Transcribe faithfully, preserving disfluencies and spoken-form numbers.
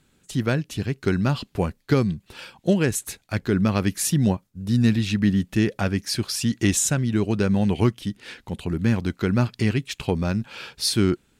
festival tiret colmar point com. On reste à Colmar avec six mois d'inéligibilité avec sursis et cinq mille euros d'amende requis contre le maire de Colmar, Eric Stroman. Ce